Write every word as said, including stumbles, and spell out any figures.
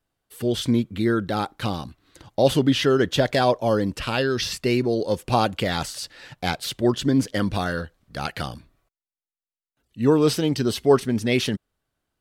full sneak gear dot com. Also be sure to check out our entire stable of podcasts at sportsmans empire dot com. You're listening to the Sportsman's Nation.